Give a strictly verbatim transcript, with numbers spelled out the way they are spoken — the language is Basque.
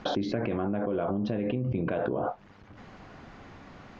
Sisak emandako laguntzarekin finkatua.